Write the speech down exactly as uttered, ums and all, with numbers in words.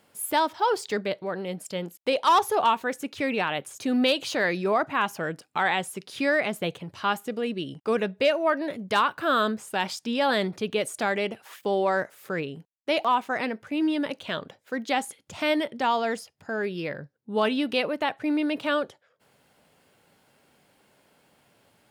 self-host your Bitwarden instance, they also offer security audits to make sure your passwords are as secure as they can possibly be. Go to bitwarden.com slash DLN to get started for free. They offer an, a premium account for just ten dollars per year. What do you get with that premium account?